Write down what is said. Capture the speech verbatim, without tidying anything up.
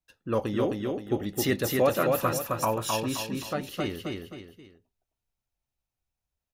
Loriot publizierte fortan fast ausschließlich bei Kehl.